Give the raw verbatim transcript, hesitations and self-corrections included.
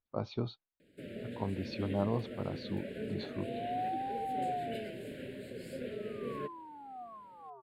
espacios acondicionados para su disfrute.